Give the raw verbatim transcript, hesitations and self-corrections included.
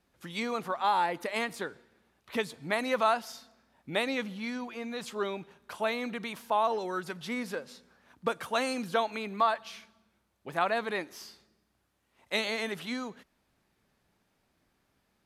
for you and for I to answer. Because many of us, many of you in this room claim to be followers of Jesus, but claims don't mean much without evidence. And if you